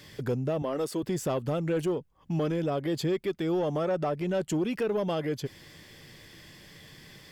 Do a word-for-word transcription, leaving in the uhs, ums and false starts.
ગંદા માણસોથી સાવધાન રહેજો. મને લાગે છે કે તેઓ અમારા દાગીના ચોરી કરવા માંગે છે.